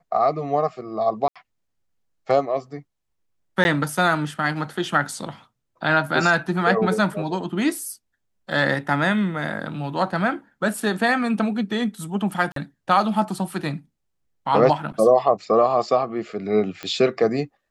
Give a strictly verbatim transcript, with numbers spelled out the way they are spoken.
قعدهم ورا في ال- على البحر. فاهم قصدي؟ فاهم، بس انا مش معاك، ما اتفقش معاك الصراحه. انا انا بص، اتفق هي معاك وجهة مثلا في موضوع نظر. الاتوبيس. آه تمام، آه موضوع تمام، بس فاهم انت ممكن تلاقي تظبطهم في حاجه تانية، تقعدهم حتى صف تاني يا على باشا البحر مثلا. بصراحة بصراحة صاحبي في ال- في الشركة دي